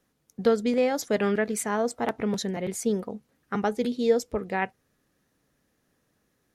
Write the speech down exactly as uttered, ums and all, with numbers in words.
Dos vídeos fueron realizados para promocionar el single, ambas dirigidos por Garth Marenghi.